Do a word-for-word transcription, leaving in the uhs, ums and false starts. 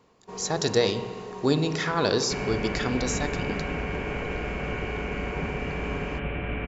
Saturday, winning colors will become the second.